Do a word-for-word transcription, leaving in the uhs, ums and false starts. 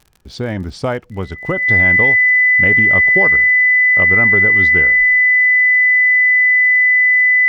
saying the site was equipped to handle maybe a quarter of the number that was there.